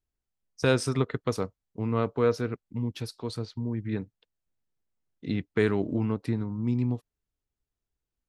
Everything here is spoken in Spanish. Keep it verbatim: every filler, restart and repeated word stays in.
O sea, eso es lo que pasa. Uno puede hacer muchas cosas muy bien, y, pero uno tiene un mínimo